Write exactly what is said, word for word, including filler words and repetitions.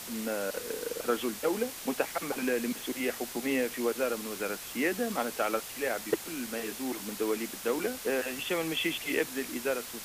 رجل دولة متحمل لمسؤولية حكومية في وزارة من وزارات السيادة، معناتها على اطلاع بكل ما يدور من دواليب الدولة. هشام المشيشي أبذل إدارة